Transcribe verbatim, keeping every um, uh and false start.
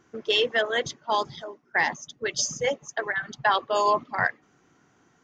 gay village called Hillcrest, which sits around Balboa Park.